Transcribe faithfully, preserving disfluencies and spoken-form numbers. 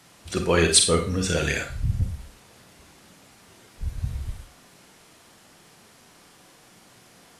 the boy had spoken with earlier.